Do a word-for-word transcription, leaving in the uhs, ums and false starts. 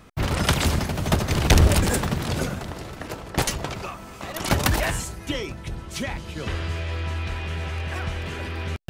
Spectacular.